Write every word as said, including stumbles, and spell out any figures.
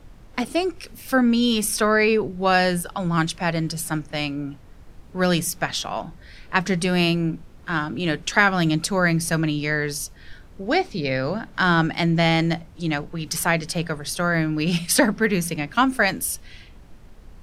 I think for me, Story was a launchpad into something really special. After doing, um, you know, traveling and touring so many years with you, um, and then, you know, we decided to take over Story and we started producing a conference.